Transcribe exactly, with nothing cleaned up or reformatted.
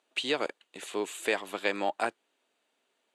pire, il faut faire vraiment attention.